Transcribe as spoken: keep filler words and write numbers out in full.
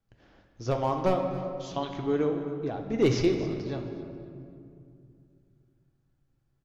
Zamanda sanki böyle ya bir de şey vardı canım.